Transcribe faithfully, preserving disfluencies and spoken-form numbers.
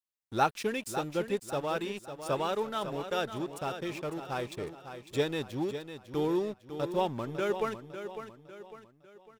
લાક્ષણિક સંગઠિત સવારી સવારોના મોટા જૂથ સાથે શરૂ થાય છે, જેને જૂથ, ટોળું અથવા મંડળ પણ